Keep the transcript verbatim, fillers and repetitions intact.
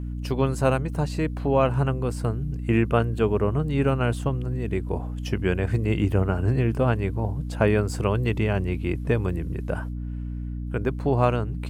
죽은 사람이 다시 부활하는 것은 일반적으로는 일어날 수 없는 일이고 주변에 흔히 일어나는 일도 아니고 자연스러운 일이 아니기 때문입니다. 그런데 부활은